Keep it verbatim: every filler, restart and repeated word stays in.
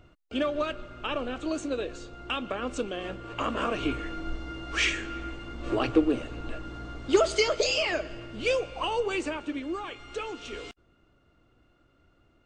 You know what? I don't have to listen to this. I'm bouncing, man. I'm out of here. Whew. Like the wind. You're still here! You always have to be right, don't you?